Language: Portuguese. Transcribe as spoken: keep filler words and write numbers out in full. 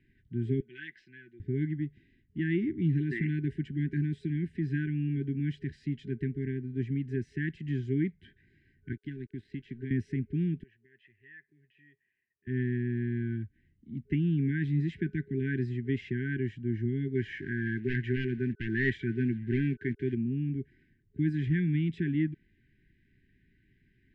dos All Blacks, né, do rugby. E aí, em relacionado a futebol internacional, fizeram uma do Manchester City da temporada dois mil e dezessete dezoito, aquela que o City ganha cem pontos, bate recorde, é, e tem imagens espetaculares de vestiários dos jogos, é, Guardiola dando palestra, dando bronca em todo mundo, coisas realmente ali